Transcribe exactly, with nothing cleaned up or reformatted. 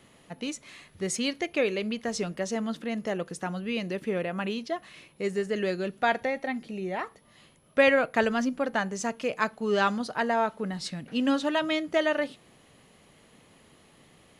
Decirte que hoy la invitación que hacemos frente a lo que estamos viviendo de fiebre amarilla es desde luego el parte de tranquilidad, pero acá lo más importante es a que acudamos a la vacunación y no solamente a la región